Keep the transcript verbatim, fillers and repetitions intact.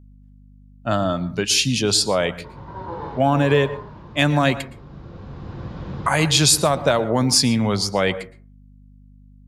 Um, but she just like wanted it. And like, I just thought that one scene was like